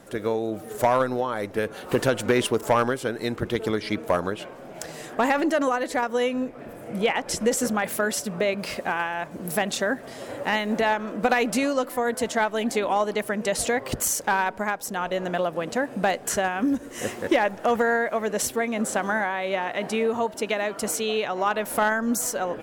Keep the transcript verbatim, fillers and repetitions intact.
to go far and wide to, to touch base with farmers, and in particular sheep farmers? Well, I haven't done a lot of traveling yet. This is my first big uh, venture, and um, but I do look forward to traveling to all the different districts. Uh, perhaps not in the middle of winter, but um, yeah, over over the spring and summer, I uh, I do hope to get out to see a lot of farms, uh,